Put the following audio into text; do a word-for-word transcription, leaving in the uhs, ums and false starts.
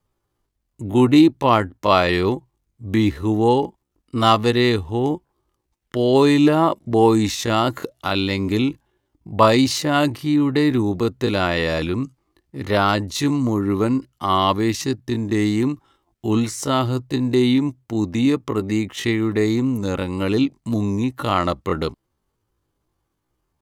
ഗുഡി പാഡ്പായോ, ബിഹുവോ, നവരേഹോ, പോയ്ലാ ബൊയിശാഖ് അല്ലെങ്കിൽ ബൈശാഖിയുടെ രൂപത്തിലായാലും രാജ്യം മുഴുവൻ ആവേശത്തിൻ്റെയും ഉത്സാഹത്തിൻ്റെയും പുതിയ പ്രതീക്ഷയുടെയും നിറങ്ങളിൽ മുങ്ങിക്കാണപ്പെടും.